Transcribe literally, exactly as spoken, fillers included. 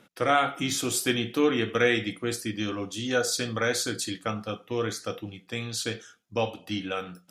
Tra i sostenitori ebrei di questa ideologia sembra esserci il cantautore statunitense Bob Dylan.